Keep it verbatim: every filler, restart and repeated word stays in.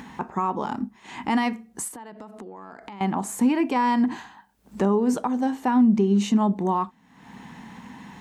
a problem. And I've said it before and I'll say it again. Those are the foundational blocks.